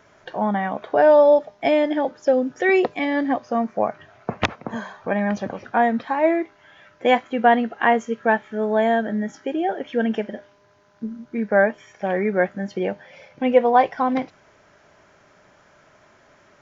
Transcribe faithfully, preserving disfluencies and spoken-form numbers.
on aisle twelve, and help zone three, and help zone four. Running around circles. I am tired. They have to do Binding of Isaac, Wrath of the Lamb in this video. If you want to give it a rebirth, sorry, rebirth in this video, I'm going to give a like, comment,